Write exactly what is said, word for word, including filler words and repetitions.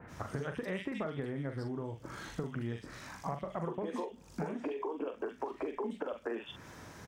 Este y para el que venga seguro Euclides. A, a propósito, ¿por qué, contra, ¿por qué contrapeso?